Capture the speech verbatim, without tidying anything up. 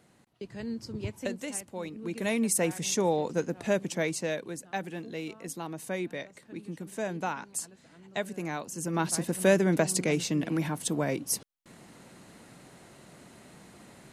At this point, we can only say for sure that the perpetrator was evidently Islamophobic. We can confirm that. Everything else is a matter for further investigation, and we have to wait.